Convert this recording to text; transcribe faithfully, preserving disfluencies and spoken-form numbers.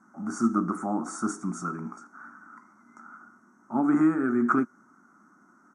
This is the default system settings. Over here, if you click